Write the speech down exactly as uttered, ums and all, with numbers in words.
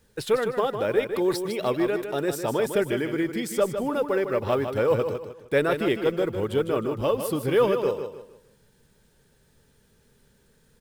રેસ્ટોરન્ટમાં દરેક કોર્સની અવિરત અને સમયસર ડિલિવરીથી સંપૂર્ણપણે પ્રભાવિત થયો હતો. તેનાથી એકંદર ભોજનનો અનુભવ સુધર્યો હતો.